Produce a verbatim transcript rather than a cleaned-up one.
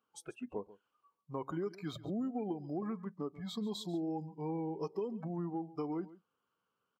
Просто типа, на клетке с буйволом может быть написано слон, а, а там буйвол, давай.